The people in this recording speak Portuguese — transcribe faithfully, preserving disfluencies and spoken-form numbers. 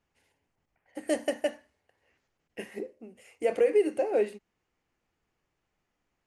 E é proibido até hoje.